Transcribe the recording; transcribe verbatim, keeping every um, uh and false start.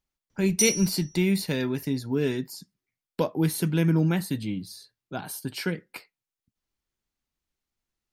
He didn't seduce her with his words, but with subliminal messages. That's the trick.